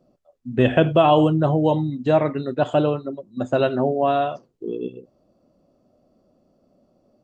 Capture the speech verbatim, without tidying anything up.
بيحبه، او انه هو مجرد انه دخله انه مثلا هو